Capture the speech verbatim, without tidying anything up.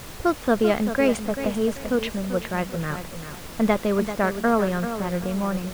told Sylvia and Grace that the Hayes coachman would drive them out, and that they would start early on Saturday morning.